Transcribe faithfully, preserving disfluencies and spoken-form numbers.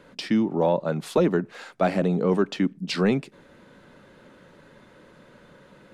too raw, unflavored by heading over to drink